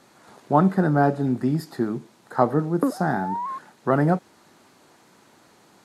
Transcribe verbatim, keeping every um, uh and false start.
One can imagine these two, covered with sand, running up